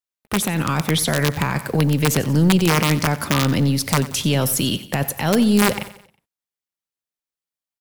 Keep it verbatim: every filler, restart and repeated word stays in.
percent off your starter pack when you visit lumi deodorant dot com and use code T L C. That's L U